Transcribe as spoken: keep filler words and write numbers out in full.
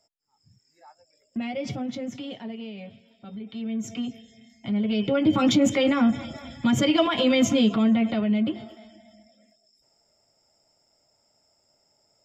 Marriage ఫంక్షన్స్కి అలాగే public ఈవెంట్స్కి and అలాగే ఎటువంటి ఫంక్షన్స్కైనా మా సరిగమ ఈవెంట్స్ని కాంటాక్ట్ అవ్వండి.